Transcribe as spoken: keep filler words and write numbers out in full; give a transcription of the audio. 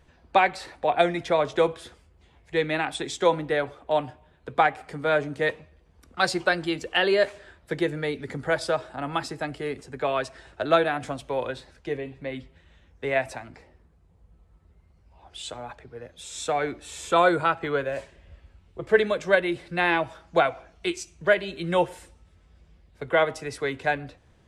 Bags by Only Charge Dubs for doing me an absolute storming deal on the bag conversion kit. Massive thank you to Elliot for giving me the compressor, and a massive thank you to the guys at Lowdown Transporters for giving me the air tank. Oh, I'm so happy with it. So, so happy with it. We're pretty much ready now. Well, it's ready enough for Gravity this weekend.